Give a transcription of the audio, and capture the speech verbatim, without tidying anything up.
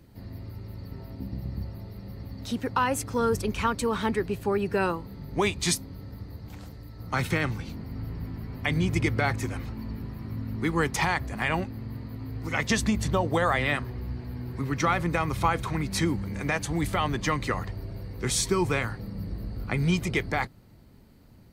Keep your eyes closed and count to a hundred before you go. Wait, just... My family. I need to get back to them. We were attacked, and I don't... I just need to know where I am. We were driving down the five twenty-two, and that's when we found the junkyard. They're still there. I need to get back.